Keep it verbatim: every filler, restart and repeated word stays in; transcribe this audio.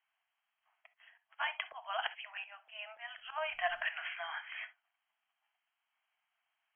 Faint o bobl aeth i wylio gêm bêl-droed ar y penwythnos?